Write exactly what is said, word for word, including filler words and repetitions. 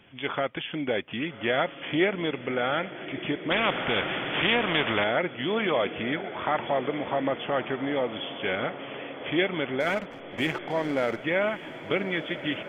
jihati shundaki, gap fermer bilan ketmayapti. Fermerlar go'yoki har holda Muhammad Shokirning yozishicha, fermerlar dehqonlarga bir necha gektar